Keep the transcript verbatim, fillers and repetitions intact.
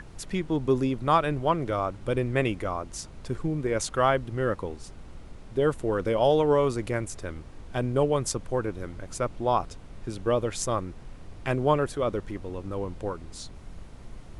These people believed not in one God, but in many gods, to whom they ascribed miracles. Therefore they all arose against him, and no one supported him except Lot, his brother's son, and one or two other people of no importance.